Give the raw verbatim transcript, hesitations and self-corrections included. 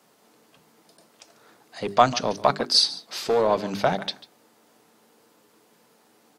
A bunch of buckets, four of in fact.